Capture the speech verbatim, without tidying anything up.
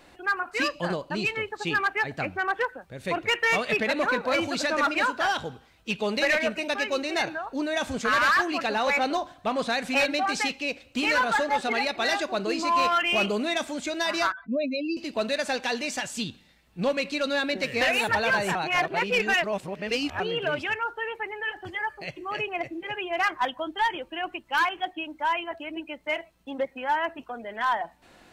¿Es una mafiosa? ¿Sí o no? ¿También listo. Dice que sí, es una mafiosa? Ahí está. ¿Es una mafiosa? Perfecto. ¿Por qué te Ahora, esperemos que el Poder Judicial termine su trabajo y condene a quien tenga que condenar. Diciendo? Uno era funcionaria ah, pública, la otra no. Vamos a ver finalmente Entonces, si es que tiene razón Rosa María Palacios cuando dice que cuando no era funcionaria Ajá. no es delito y cuando eras alcaldesa sí. No me quiero nuevamente quedar en la palabra de vaca. Tranquilo, yo no estoy defendiendo a la señora Fujimori ni a la señora Villarán. Al contrario, creo que caiga quien caiga, tienen que ser investigadas y condenadas.